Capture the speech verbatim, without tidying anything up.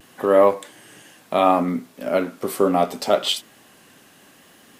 grow. Um, I'd prefer not to touch